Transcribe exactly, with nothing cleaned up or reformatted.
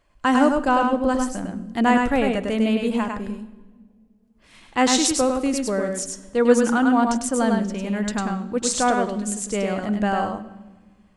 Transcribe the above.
I hope God will bless them, and I pray that they may be happy." As she spoke these words, there was an unwonted solemnity in her tone which startled Missus Dale and Belle.